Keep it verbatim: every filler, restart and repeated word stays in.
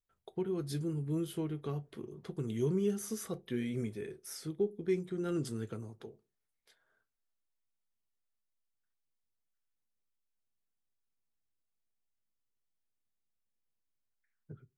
これは自分の文章力アップ、特に読みやすさという意味ですごく勉強になるんじゃないかなと。なんか